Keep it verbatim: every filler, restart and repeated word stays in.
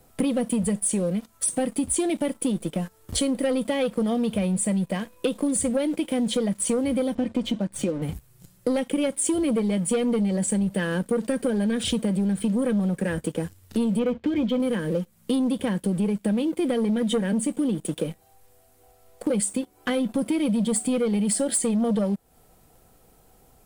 privatizzazione, spartizione partitica, centralità economica in sanità e conseguente cancellazione della partecipazione. La creazione delle aziende nella sanità ha portato alla nascita di una figura monocratica, il direttore generale, indicato direttamente dalle maggioranze politiche. Questi ha il potere di gestire le risorse in modo autonomo